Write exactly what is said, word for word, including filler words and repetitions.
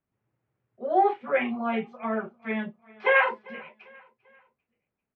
All frame lights are fantastic.